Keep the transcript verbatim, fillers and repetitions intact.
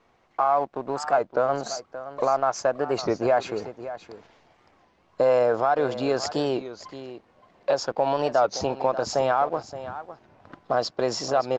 Alto dos Caetanos, lá na sede do distrito de Riachuelo. É, vários dias que essa comunidade se encontra sem água, mais precisamente